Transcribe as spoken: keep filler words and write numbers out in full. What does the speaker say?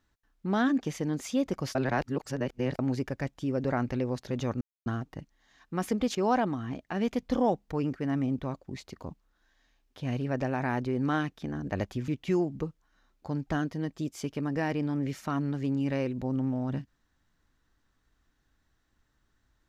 Ma anche se non siete costretti a vedere musica cattiva durante le vostre giornate, ma semplicemente oramai avete troppo inquinamento acustico che arriva dalla radio in macchina, dalla tivù YouTube, con tante notizie che magari non vi fanno venire il buon umore.